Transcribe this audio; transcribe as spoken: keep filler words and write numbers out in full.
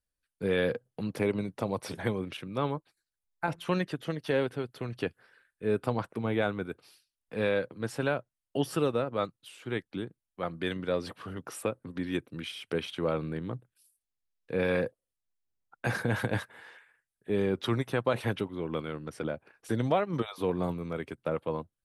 Ee, onun terimini tam hatırlayamadım şimdi ama. Ha, turnike, turnike, evet evet, turnike. Ee, tam aklıma gelmedi. Ee, mesela o sırada ben sürekli, ben benim birazcık boyum kısa, bir yetmiş beş civarındayım ben. Ee, e, turnike yaparken çok zorlanıyorum mesela. Senin var mı böyle zorlandığın hareketler falan?